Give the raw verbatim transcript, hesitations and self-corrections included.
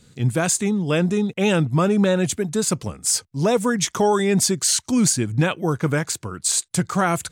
investing, lending, and money management disciplines. Leverage Corient's exclusive network of experts to craft